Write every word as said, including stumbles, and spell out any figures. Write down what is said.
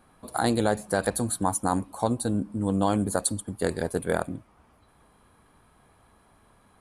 Trotz eingeleiteter Rettungsmaßnahmen konnten nur neun Besatzungsmitglieder gerettet werden.